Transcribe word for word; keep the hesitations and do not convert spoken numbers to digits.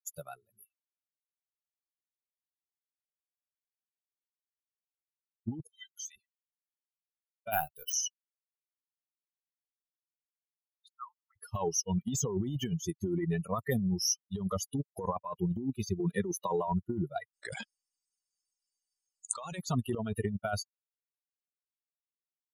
ystävälleni. Luku yksi. Päätös. Southwick House on iso Regency-tyylinen rakennus, jonka stukkorapatun julkisivun edustalla on pylväikkö. Kahdeksan kilometrin päästä